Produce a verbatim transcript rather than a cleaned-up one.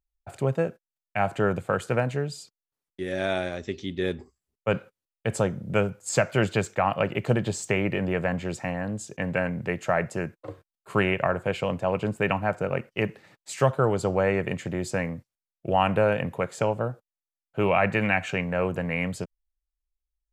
left with it after the first Avengers. Yeah, I think he did. But it's like the scepter's just gone. Like it could have just stayed in the Avengers' hands, and then they tried to create artificial intelligence. They don't have to like it. Strucker was a way of introducing Wanda and Quicksilver, who I didn't actually know the names of